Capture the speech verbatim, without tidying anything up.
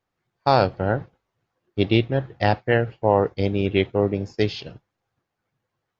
However, he did not appear for any recording session.